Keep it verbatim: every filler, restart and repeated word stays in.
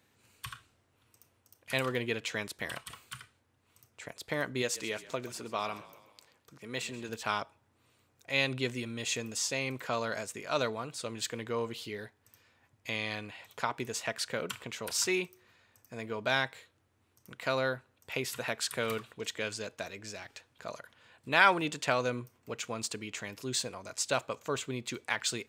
And we're going to get a transparent. Transparent B S D F, plug this to the bottom, plug the emission into the top, and give the emission the same color as the other one. So I'm just going to go over here and copy this hex code, Control C, and then go back and color, paste the hex code, which gives it that exact color. Now we need to tell them which ones to be translucent, all that stuff, but first we need to actually